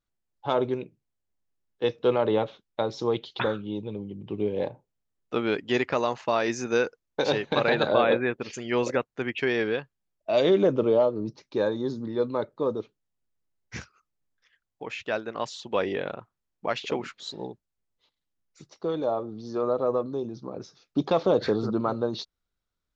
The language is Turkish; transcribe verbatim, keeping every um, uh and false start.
Her gün et döner yer. L C Y iki ikiden giyinirim gibi duruyor ya. Tabii geri kalan faizi de şey parayı da faize yatırsın. Yozgat'ta bir köy evi. Öyle duruyor abi bir tık yani. yüz milyonun hakkı odur. Hoş geldin assubay ya. Başçavuş musun oğlum? Bir tık öyle abi. Vizyoner adam değiliz maalesef. Bir kafe açarız dümenden işte.